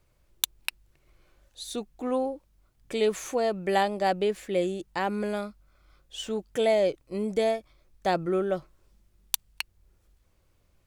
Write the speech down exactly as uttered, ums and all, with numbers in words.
Suklu klefue blanga be flei amlan sukle nde tablolo.